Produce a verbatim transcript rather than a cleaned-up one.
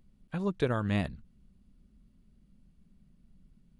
I looked at our men.